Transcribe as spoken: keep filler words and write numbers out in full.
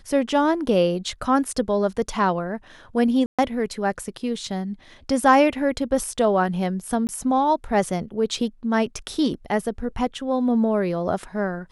Sir John Gage, Constable of the Tower, when he led her to execution, desired her to bestow on him some small present which he might keep as a perpetual memorial of her.